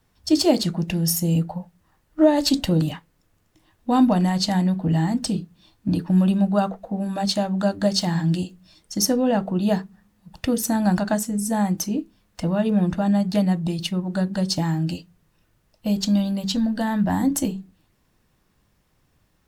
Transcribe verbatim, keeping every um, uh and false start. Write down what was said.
Kiki ekikutuuseeko? Lwaki tolya? Wambwa n'akyanukula nti, ndi ku mulimu gwa kukuuma kya bugagga kyange. Sisobola kulya okutuusa nga nkakasizza nti tewali muntu anajja nabba eky'obugagga kyange. Ekinyonyi ne kimugamba nti,